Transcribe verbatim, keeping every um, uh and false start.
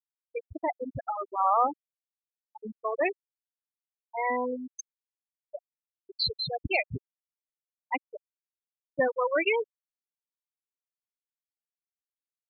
we put that into our raw folder, and it should show up here. Excellent. So what we're going to